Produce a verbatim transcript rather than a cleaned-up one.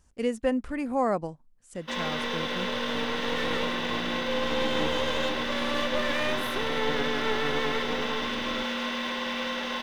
"It has been pretty horrible," said Charles briefly.